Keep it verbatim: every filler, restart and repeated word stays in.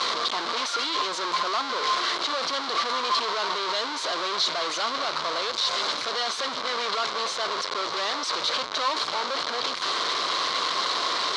and Lucy is in Colombo to attend the community rugby events arranged by Zahra College for their centenary Rugby Sevens programs, which kicked off on the thirty-first.